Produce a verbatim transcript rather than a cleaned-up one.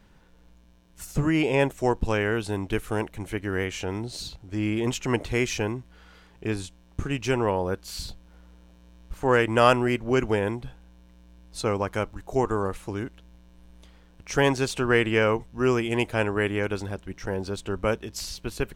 three and four players in different configurations. The instrumentation is pretty general. It's for a non-reed woodwind, so like a recorder or a flute. A transistor radio, really any kind of radio, doesn't have to be transistor, but it's specific